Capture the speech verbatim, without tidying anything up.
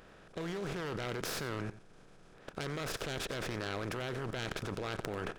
Oh, you'll hear about it soon. I must catch Effie now and drag her back to the blackboard.